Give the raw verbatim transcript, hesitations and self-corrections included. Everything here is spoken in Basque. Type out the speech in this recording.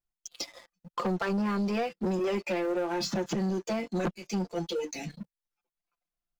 Konpainia handiek milioika euro gastatzen dute marketing kontuetan.